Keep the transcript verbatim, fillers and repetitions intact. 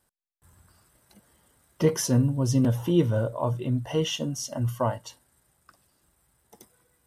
Dickson was in a fever of impatience and fright.